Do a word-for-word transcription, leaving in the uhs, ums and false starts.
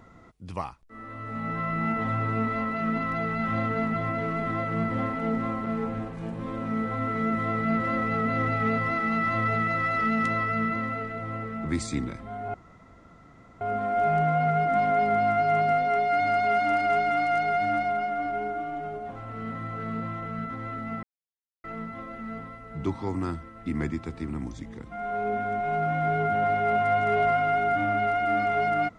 dwa. Visine. Duhovna i meditativna muzika.